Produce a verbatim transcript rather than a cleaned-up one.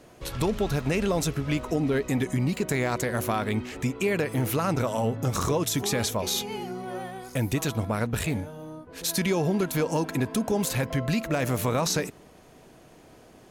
dompelt het Nederlandse publiek onder in de unieke theaterervaring die eerder in Vlaanderen al een groot succes was. En dit is nog maar het begin. Studio honderd wil ook in de toekomst het publiek blijven verrassen